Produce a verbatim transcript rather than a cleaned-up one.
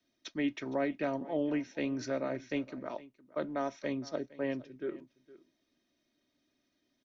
me to write down only things that I think about, but not things I plan to do.